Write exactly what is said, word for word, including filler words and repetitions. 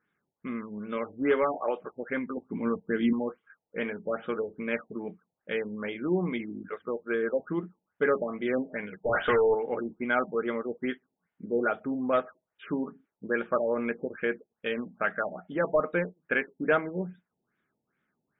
nos lleva a otros ejemplos como los que vimos en el caso de Snehru en Meidum y los dos de Dosur, pero también en el caso original, podríamos decir, de la tumba sur del faraón Neterjet en Saqqara. Y aparte, tres pirámides